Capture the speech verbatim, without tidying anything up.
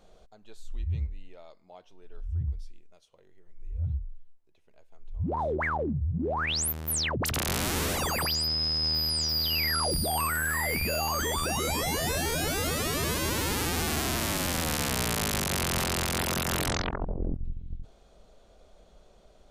I'm just sweeping the uh, modulator frequency. That's why you're hearing the, uh, the different F M tones.